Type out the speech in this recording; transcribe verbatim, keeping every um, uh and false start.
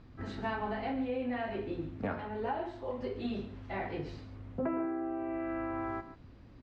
Dus we gaan van de M J naar de I. Ja. En we luisteren of de I er is.